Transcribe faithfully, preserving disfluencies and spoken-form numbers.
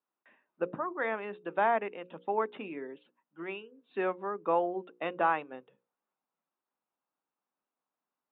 The program is divided into four tiers: green, silver, gold, and diamond.